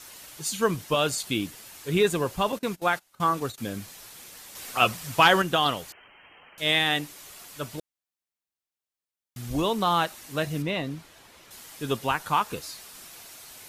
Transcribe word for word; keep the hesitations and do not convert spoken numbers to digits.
This is from BuzzFeed. But he is a Republican black congressman, uh, Byron Donalds. And the black will not let him in to the Black Caucus.